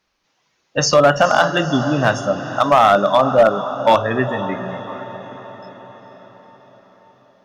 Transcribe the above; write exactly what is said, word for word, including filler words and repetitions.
اصالتا اهل دوبلین هستم اما الان در قاهره زندگی می‌کنم.